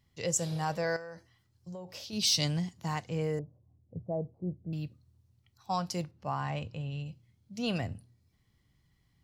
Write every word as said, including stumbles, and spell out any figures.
is another location that is said to be haunted by a demon.